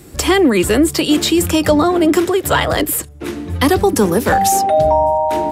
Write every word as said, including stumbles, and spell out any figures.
ten reasons to eat cheesecake alone in complete silence. Edible delivers.